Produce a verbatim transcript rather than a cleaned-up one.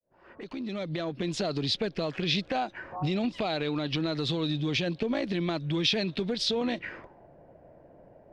E quindi noi abbiamo pensato, rispetto ad altre città, di non fare una giornata solo di duecento metri, ma duecento persone